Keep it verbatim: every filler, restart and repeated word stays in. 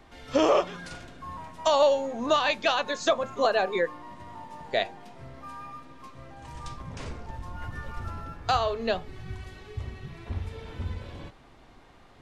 Oh my god, there's so much blood out here. Okay. Oh no.